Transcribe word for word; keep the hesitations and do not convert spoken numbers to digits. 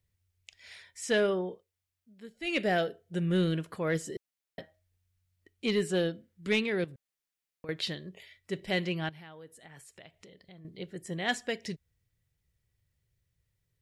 So the thing about the moon, of course, is that it is a bringer of fortune, depending on how it's aspected. And if it's an aspect to